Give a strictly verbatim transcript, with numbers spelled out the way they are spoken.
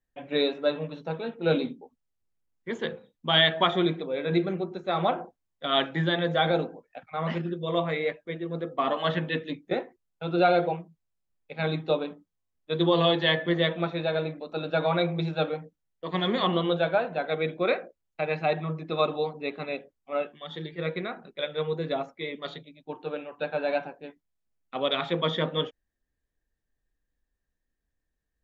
Address বা এরকম কিছু থাকলে এগুলো লিখবো, ঠিক আছে, বা এক পাশেও লিখতে পারি। এটা ডিপেন্ড করতেছে আমার ডিজাইনের জায়গার উপর। এখন আমাকে যদি বলা হয় এক পেজের মধ্যে বারো মাসের ডেট লিখতে, তাহলে তো জায়গা কম, এখানে লিখতে হবে। যদি বলা হয় যে এক পেজে এক মাসের জায়গা লিখবো, তাহলে জায়গা অনেক বেশি যাবে, তখন আমি অন্যান্য জায়গায় জায়গা বের করে সাইডে সাইড নোট দিতে পারবো, যে এখানে আমরা মাসে লিখে রাখি না ক্যালেন্ডারের মধ্যে যে আজকে এই মাসে কি কি করতে হবে, নোট রাখা জায়গা থাকে। আবার আশেপাশে আপনার